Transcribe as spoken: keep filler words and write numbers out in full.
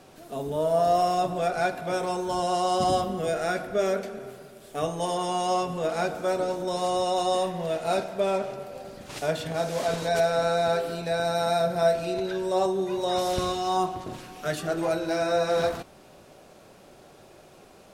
الله أكبر الله أكبر الله أكبر الله أكبر أشهد أن لا إله إلا الله أشهد أن لا